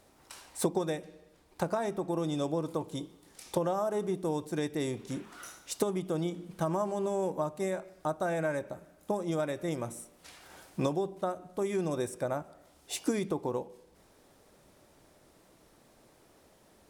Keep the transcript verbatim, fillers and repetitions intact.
そこで高いところに登るとき、囚われ人を連れて行き、人々に賜物を分け与えられたと言われています。登ったというのですから、低いところ、